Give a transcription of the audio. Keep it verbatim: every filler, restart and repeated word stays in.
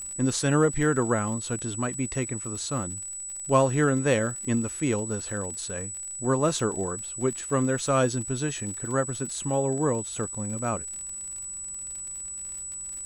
In the center appeared a round such as might be taken for the sun, while here and there, in the field, as heralds say, were lesser orbs, which from their size and position could represent smaller worlds circling about it.